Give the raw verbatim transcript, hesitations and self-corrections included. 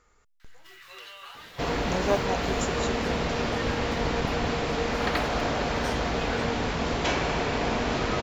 Назад на тридцать секунд.